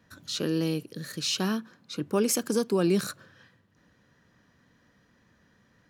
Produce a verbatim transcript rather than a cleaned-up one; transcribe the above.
של רכישה, של פוליסה כזאת, הוא הליך